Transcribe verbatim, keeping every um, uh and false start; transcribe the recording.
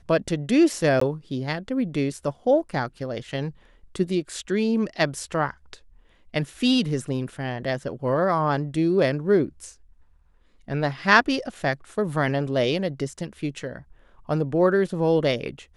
But to do so, he had to reduce the whole calculation to the extreme abstract and feed his lean friend, as it were, on dew and roots. And the happy effect for Vernon lay in a distant future, on the borders of old age,